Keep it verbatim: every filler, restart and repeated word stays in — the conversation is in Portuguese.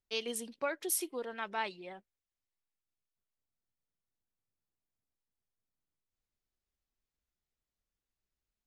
Eles em Porto Seguro, na Bahia.